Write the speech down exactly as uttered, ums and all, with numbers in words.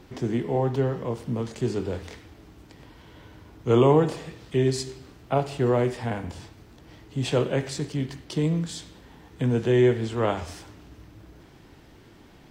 to the order of Melchizedek. The Lord is at your right hand. He shall execute kings in the day of his wrath.